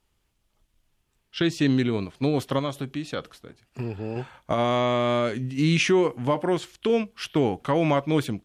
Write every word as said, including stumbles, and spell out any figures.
шесть-семь миллионов. Ну, страна сто пятьдесят, кстати. Угу. А, и еще вопрос в том, что кого мы относим